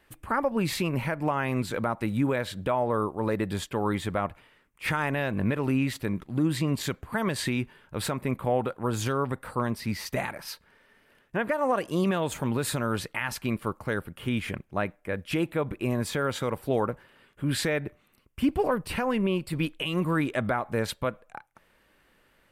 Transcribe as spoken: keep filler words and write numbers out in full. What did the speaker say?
You've probably seen headlines about the U S dollar related to stories about China and the Middle East and losing supremacy of something called reserve currency status. And I've gotten a lot of emails from listeners asking for clarification, like uh, Jacob in Sarasota, Florida, who said, people are telling me to be angry about this, but